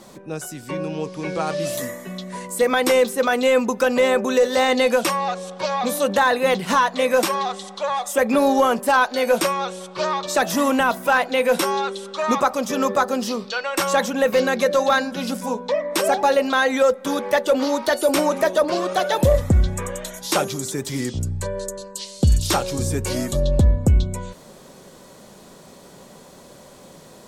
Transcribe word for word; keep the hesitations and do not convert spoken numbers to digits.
Dans civil, nous montons pas busy. Say my name, say my name, Boucané, Boulelé, nigga. Nous soldats red hot, nigga. Swag nous on top, nigga. Chaque jour, n'a fight, nigga. Nous pas contre nous pas contre jou. Chaque jour, lève dans ghetto one, toujours fou. Ça parle de mal, yo, tout, tête yo mou, tête yo mou, tête yo mou, tête yo mou. Chaque jour, c'est trip. Chaque jour, c'est trip.